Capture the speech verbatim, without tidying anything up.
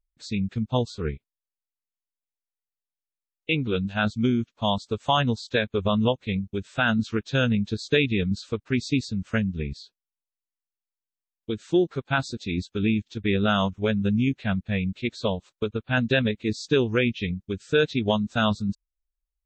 Vaccine compulsory. England has moved past the final step of unlocking, with fans returning to stadiums for pre-season friendlies. With full capacities believed to be allowed when the new campaign kicks off, but the pandemic is still raging, with thirty-one thousand